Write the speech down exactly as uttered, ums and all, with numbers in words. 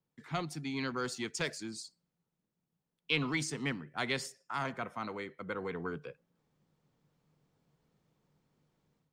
to come to the University of Texas in recent memory? I guess I got to find a way, a better way to word that.